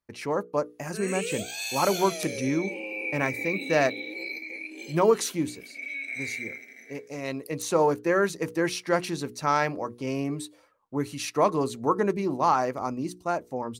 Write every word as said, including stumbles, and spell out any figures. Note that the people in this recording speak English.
short, but as we mentioned, a lot of work to do, and I think that no excuses this year. And and so if there's if there's stretches of time or games where he struggles, we're going to be live on these platforms